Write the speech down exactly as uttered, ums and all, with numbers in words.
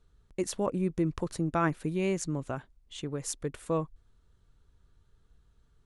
"It's what you've been putting by for years, Mother," she whispered, "for